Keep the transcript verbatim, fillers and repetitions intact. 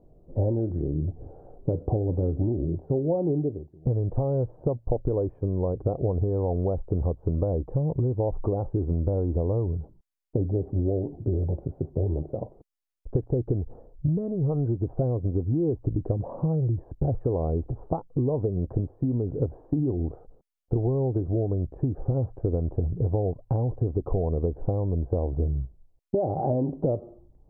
energy that polar bears need. So one individual, an entire subpopulation like that one here on western Hudson Bay, can't live off grasses and berries alone. They just won't be able to sustain themselves. They've taken many hundreds of thousands of years to become highly specialized, fat-loving consumers of seals. The world is warming too fast for them to evolve out of the corner they've found themselves in. Yeah, and the